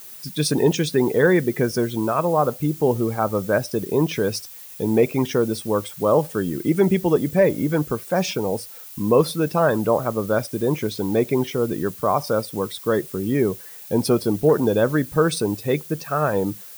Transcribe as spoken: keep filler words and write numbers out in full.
It's just an interesting area because there's not a lot of people who have a vested interest in making sure this works well for you. Even people that you pay, even professionals, most of the time don't have a vested interest in making sure that your process works great for you. And so it's important that every person take the time